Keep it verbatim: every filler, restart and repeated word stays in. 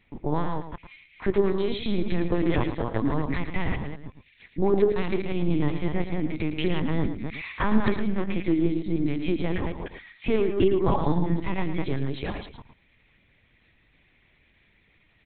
와, 그동안 열심히 별 볼 일 없었던 것 같아. 모두 바리새인이나 제사장들에 비하면 아무리 생각해도 예수님의 제자로 세울 이유가 없는 사람들이었죠.